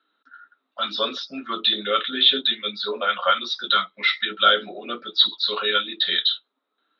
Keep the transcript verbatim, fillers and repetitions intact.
Ansonsten wird die nördliche Dimension ein reines Gedankenspiel bleiben, ohne Bezug zur Realität.